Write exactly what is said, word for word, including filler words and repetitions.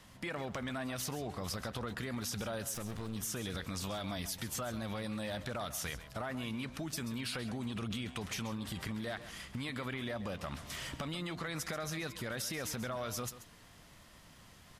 Первое упоминание сроков, за которые Кремль собирается выполнить цели так называемой специальной военной операции. Ранее ни Путин, ни Шойгу, ни другие топ-чиновники Кремля не говорили об этом. По мнению украинской разведки, Россия собиралась заставить